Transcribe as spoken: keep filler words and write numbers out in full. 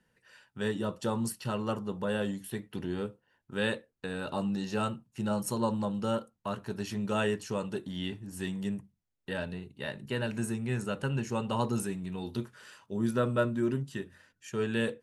Ve yapacağımız karlar da bayağı yüksek duruyor. Ve e, anlayacağın finansal anlamda arkadaşın gayet şu anda iyi, zengin. Yani yani genelde zenginiz zaten de şu an daha da zengin olduk. O yüzden ben diyorum ki şöyle